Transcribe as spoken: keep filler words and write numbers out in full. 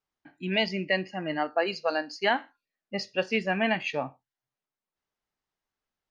i més intensament al País Valencià és precisament això.